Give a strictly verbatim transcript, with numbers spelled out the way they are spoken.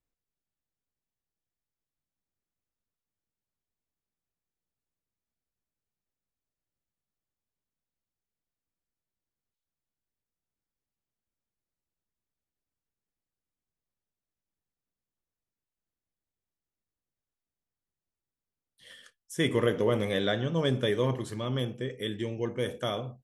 Sí, correcto. Bueno, en el año noventa y dos aproximadamente, él dio un golpe de Estado